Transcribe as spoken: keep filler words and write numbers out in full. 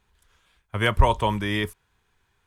Vi har pratat om det i